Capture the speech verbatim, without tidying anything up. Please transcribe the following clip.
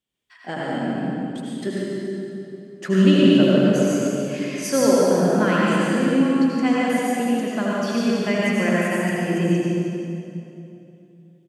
um, to, to live with us. So, uh, Mike, do you want to tell us a bit about you? Thanks for accepting this.